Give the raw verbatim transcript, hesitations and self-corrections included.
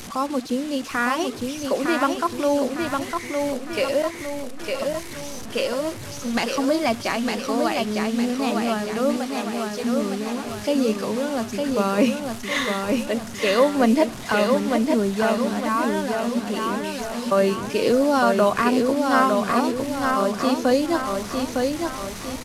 có một chuyến đi Thái, cũng đi Bangkok luôn, cũng đi Bangkok luôn, kiểu kiểu kiểu bạn không biết là trải nghiệm của bạn trải nghiệm của bạn đối với mình đối với cái gì cũng rất là tuyệt vời, kiểu mình thích kiểu mình thích người dân ở đó là thân thiện, rồi kiểu đồ ăn cũng ngon, đồ ăn cũng ngon, rồi chi phí đó, chi phí đó